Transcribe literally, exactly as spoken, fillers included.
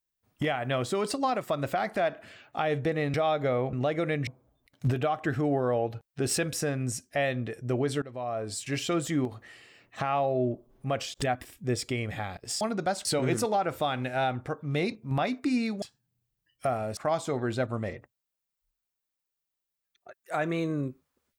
Yeah, no. So it's a lot of fun. The fact that I've been in Ninjago, Lego Ninjago, the Doctor Who world, The Simpsons, and The Wizard of Oz just shows you how much depth this game has. One of the best. So mm. it's a lot of fun. Um, may, might be uh, crossovers ever made. I mean,